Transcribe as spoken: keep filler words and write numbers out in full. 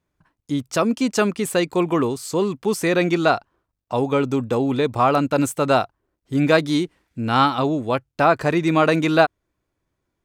ಈ ಚಮ್ಕಿ ಚಮ್ಕಿ ಸೈಕಲ್ಗೊಳು ಸ್ವಲ್ಪೂ ಸೇರಂಗಿಲ್ಲಾ ಅವಗಳ್ದು ಡೌಲೇ ಭಾಳಂತನಸ್ತದ ಹಿಂಗಾಗಿ ನಾ ಅವು ವಟ್ಟಾ ಖರೀದಿ ಮಾಡಂಗಿಲ್ಲಾ.